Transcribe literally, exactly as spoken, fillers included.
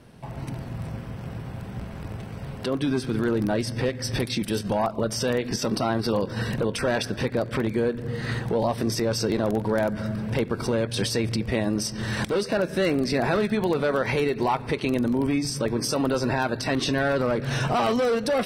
Don't do this with really nice picks, picks you just bought, let's say, because sometimes it'll it'll trash the pickup pretty good. We'll often see us, you know, we'll grab paper clips or safety pins, those kind of things. You know, how many people have ever hated lock picking in the movies? Like when someone doesn't have a tensioner, they're like, "Oh, look, the door